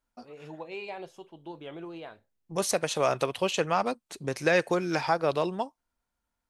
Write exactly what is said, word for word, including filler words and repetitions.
إيه هو ايه يعني الصوت والضوء بيعملوا ايه يعني؟ بص يا باشا بقى، انت بتخش المعبد بتلاقي كل حاجة ضلمة،